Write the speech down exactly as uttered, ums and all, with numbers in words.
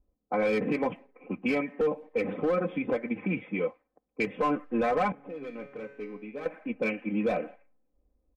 Agradecemos su tiempo, esfuerzo y sacrificio, que son la base de nuestra seguridad y tranquilidad.